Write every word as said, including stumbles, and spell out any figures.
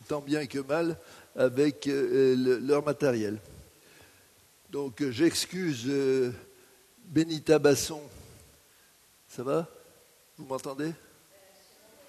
tant bien que mal avec euh, le, leur matériel. Donc euh, j'excuse euh, Benita Basson. Ça va? Vous m'entendez?